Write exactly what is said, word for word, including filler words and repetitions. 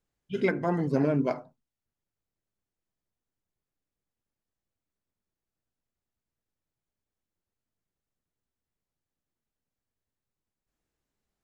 شكلك بقى من زمان بقى.